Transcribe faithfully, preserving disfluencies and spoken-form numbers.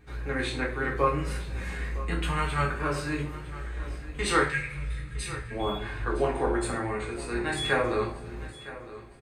Innovation decorator buttons. Yep, twenty hundred round capacity. He's right. He's right. One, or one core root center one, I should say. Nice cab though.